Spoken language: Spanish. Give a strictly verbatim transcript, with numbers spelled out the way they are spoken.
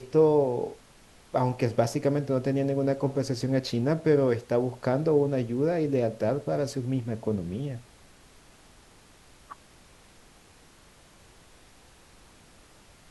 Esto, aunque básicamente no tenía ninguna compensación a China, pero está buscando una ayuda y lealtad para su misma economía.